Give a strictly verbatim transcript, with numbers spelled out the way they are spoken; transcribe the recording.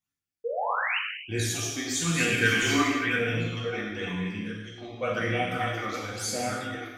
Le sospensioni anteriori erano incorrenti, con quadrilateri trasversali